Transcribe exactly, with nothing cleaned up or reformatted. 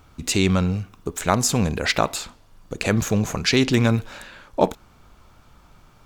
Die Themen Bepflanzung in der Stadt, Bekämpfung von Schädlingen,